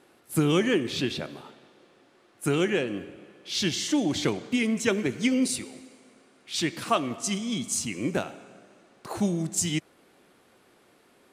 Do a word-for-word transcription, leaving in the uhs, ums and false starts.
责任是什么？责任是戍守边疆的英雄，是抗击疫情的突击。